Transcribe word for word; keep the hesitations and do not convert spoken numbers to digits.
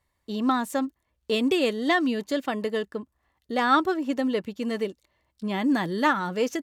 ഈ മാസം എൻറെ എല്ലാ മ്യൂച്വൽ ഫണ്ടുകൾക്കും ലാഭവിഹിതം ലഭിക്കുന്നതിൽ ഞാൻ നല്ല ആവേശ